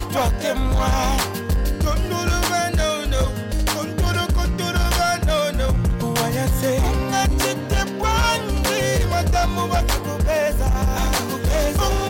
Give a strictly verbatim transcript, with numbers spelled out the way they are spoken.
Portez-moi. Kontulu no no. Kontulu kontulu no no. Waya say. Ngachite bwanji matamu bakakubeza. Bakakubeza.